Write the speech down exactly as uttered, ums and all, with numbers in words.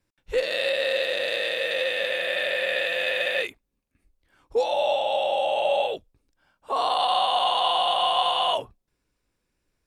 Hey! Oh! Oh!